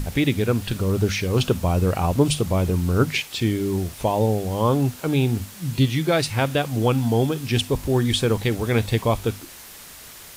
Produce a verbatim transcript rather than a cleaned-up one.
happy to get them to go to their shows, to buy their albums, to buy their merch, to follow along. I mean, did you guys have that one moment just before you said, okay, we're going to take off the